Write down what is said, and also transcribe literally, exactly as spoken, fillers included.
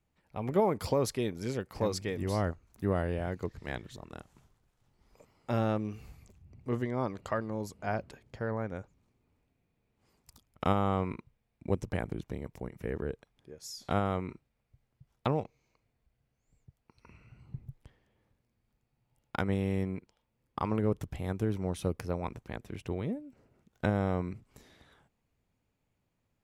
I'm going close games. These are close um, games. You are. You are, yeah. I'll go Commanders on that. Um, moving on. Cardinals at Carolina. Um, with the Panthers being a point favorite. Yes. Um, I don't. I mean, I'm going to go with the Panthers more so because I want the Panthers to win. Um,